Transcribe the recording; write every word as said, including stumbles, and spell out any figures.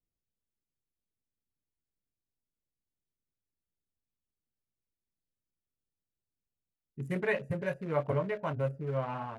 ¿Y siempre, siempre has ido a Colombia cuando has ido a,